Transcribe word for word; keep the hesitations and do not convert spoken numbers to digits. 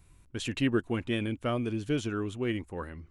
Mister Tebrick went in and found that his visitor was waiting for him.